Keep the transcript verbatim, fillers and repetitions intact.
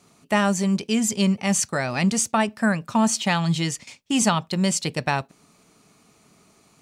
thousand is in escrow, and despite current cost challenges, he's optimistic about